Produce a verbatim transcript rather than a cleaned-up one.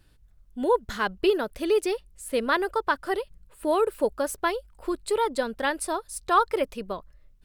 ମୁଁ ଭାବି ନଥିଲି ଯେ ସେମାନଙ୍କ ପାଖରେ ଫୋର୍ଡ୍ ଫୋକସ୍ ପାଇଁ ଖୁଚୁରା ଯନ୍ତ୍ରାଂଶ ଷ୍ଟକ୍‌ରେ ଥିବ।